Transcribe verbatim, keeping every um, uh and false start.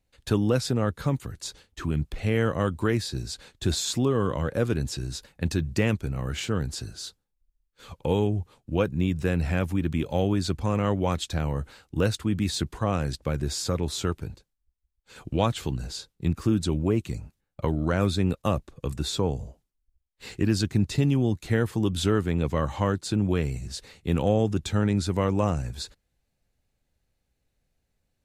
to lessen our comforts, to impair our graces, to slur our evidences, and to dampen our assurances. Oh, what need then have we to be always upon our watchtower, lest we be surprised by this subtle serpent? Watchfulness includes a waking, a rousing up of the soul. It is a continual careful observing of our hearts and ways in all the turnings of our lives,